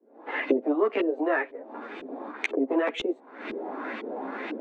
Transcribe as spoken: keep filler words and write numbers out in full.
If you look at his neck, you can actually